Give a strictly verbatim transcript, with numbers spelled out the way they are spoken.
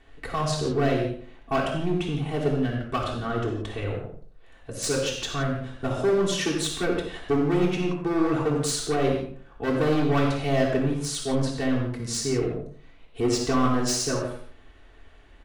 Cast away art mute in heaven and but an idle tale. At such time the horns should sprout, the raging bull hold sway, or they white hair beneath swan's down conceal his Dana's self.